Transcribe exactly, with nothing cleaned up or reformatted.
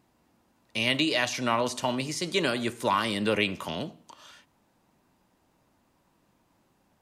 Andy Astronautals told me, he said, you know, you fly into Rincon,